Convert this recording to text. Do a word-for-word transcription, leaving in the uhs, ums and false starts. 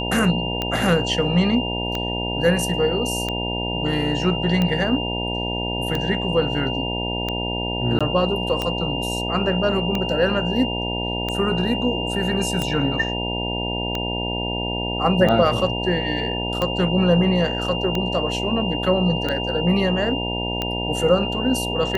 تشاوميني وداني سيبايوس وجود بيلينجهام وفيدريكو فالفيردي. مم. الأربعة دول بتوع خط النص. عندك بقى الهجوم بتاع ريال مدريد، في رودريجو وفي فينيسيوس جونيور. عندك معاك بقى خط خط هجوم لامين يا- خط الهجوم بتاع برشلونة بيتكون من ثلاثة: لامين يامال وفيران توريس ورافينيا